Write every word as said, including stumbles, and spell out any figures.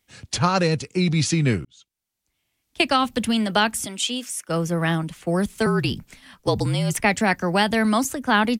Todd Ent, A B C News. Kickoff between the Bucs and Chiefs goes around four thirty. Global News, Sky Tracker weather, mostly cloudy.